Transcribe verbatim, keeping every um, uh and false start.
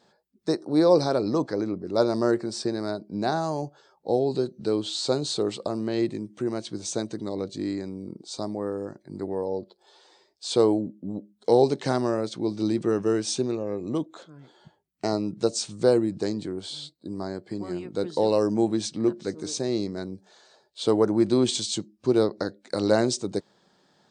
that we all had a look a little bit, Latin American cinema. Now, all the, those sensors are made in pretty much with the same technology and somewhere in the world. So w all the cameras will deliver a very similar look. Right. And that's very dangerous, in my opinion, that all our movies look Absolutely. like the same. And so what we do is just to put a, a, a lens that the